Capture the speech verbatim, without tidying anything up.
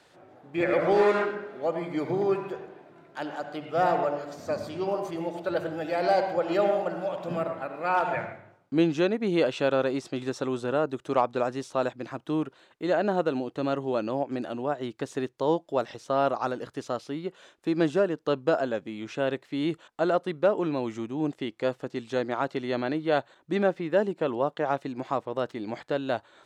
بعقول وبجهود الأطباء والاختصاصيون في مختلف المجالات، واليوم المؤتمر الرابع. من جانبه أشار رئيس مجلس الوزراء دكتور عبد العزيز صالح بن حبتور إلى أن هذا المؤتمر هو نوع من أنواع كسر الطوق والحصار على الاختصاصي في مجال الطب، الذي يشارك فيه الأطباء الموجودون في كافة الجامعات اليمنية بما في ذلك الواقع في المحافظات المحتلة.